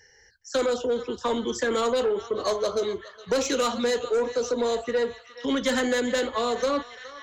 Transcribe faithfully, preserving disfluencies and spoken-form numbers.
Sana sonsuz hamdü senalar olsun Allah'ım. Başı rahmet, ortası mağfiret, sonu cehennemden azat.